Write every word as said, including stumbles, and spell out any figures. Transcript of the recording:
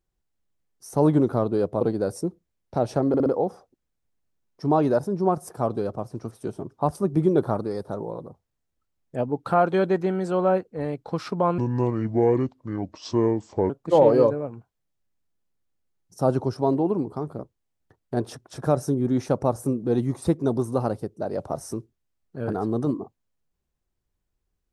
Salı günü kardiyo yapar gidersin. Perşembe off. Cuma gidersin. Cumartesi kardiyo yaparsın çok istiyorsan. Haftalık bir gün de kardiyo yeter bu arada. Ya bu kardiyo dediğimiz olay e, koşu bandından ibaret mi yoksa farklı Yo şeyleri de yo. var mı? Sadece koşu bandı olur mu kanka? Yani çık çıkarsın, yürüyüş yaparsın, böyle yüksek nabızlı hareketler yaparsın. Hani Evet. anladın mı?